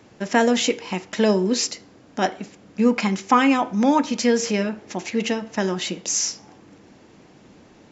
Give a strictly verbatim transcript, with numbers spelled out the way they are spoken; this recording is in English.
the fellowship have closed, but if you can find out more details here for future fellowships.